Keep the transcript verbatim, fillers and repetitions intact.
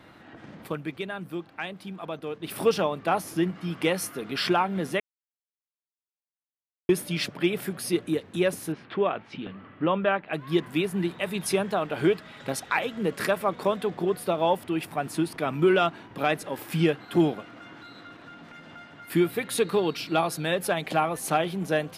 Von Beginn an wirkt ein Team aber deutlich frischer und das sind die Gäste. Geschlagene sechs bis die Spreefüchse ihr erstes Tor erzielen. Blomberg agiert wesentlich effizienter und erhöht das eigene Trefferkonto kurz darauf durch Franziska Müller bereits auf vier Tore. Für Füchse-Coach Lars Melzer ein klares Zeichen, sein Team